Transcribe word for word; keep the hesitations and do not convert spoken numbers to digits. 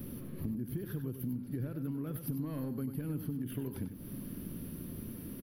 Und die Viecher, was mit gehört dem letzten Mal, beim Kennen von Geschluchen.